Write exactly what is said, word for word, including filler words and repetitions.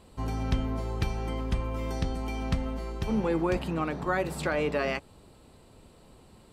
We're working on a Great Australia Day